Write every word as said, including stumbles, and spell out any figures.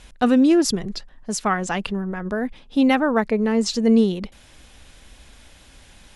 Of amusement, as far as I can remember, he never recognized the need.